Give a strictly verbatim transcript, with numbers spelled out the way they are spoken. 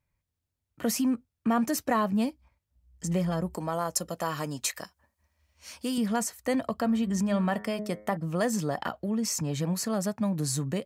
Prosím, mám to správně? Zdvihla ruku malá copatá Hanička. Její hlas v ten okamžik zněl Markétě tak vlezle a úlisně, že musela zatnout zuby